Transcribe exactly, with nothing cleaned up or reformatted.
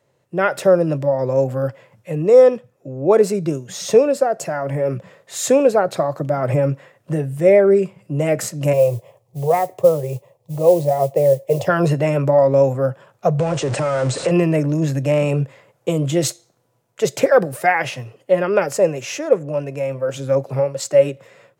not turning the ball over. And then what does he do? Soon as I tout him, soon as I talk about him, the very next game, Brock Purdy goes out there and turns the damn ball over a bunch of times, and then they lose the game in just just terrible fashion. And I'm not saying they should have won the game versus Oklahoma State,